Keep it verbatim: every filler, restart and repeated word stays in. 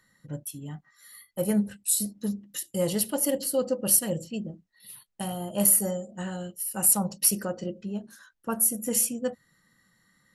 empatia, havendo, às vezes pode ser a pessoa o teu parceiro de vida. Ah, essa ah, ação de psicoterapia pode ser exercida